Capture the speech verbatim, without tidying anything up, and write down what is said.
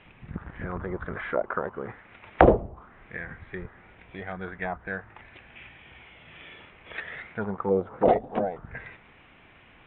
I don't think it's going to shut correctly. Yeah, see, see how there's a gap there? It doesn't close quite right.